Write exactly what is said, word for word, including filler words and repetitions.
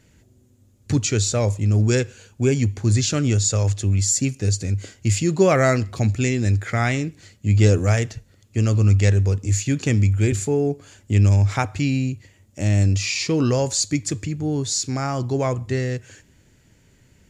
put yourself, you know, where where you position yourself to receive this thing. If you go around complaining and crying, you get right, you're not going to get it. But if you can be grateful, you know, happy, and show love, speak to people, smile, go out there,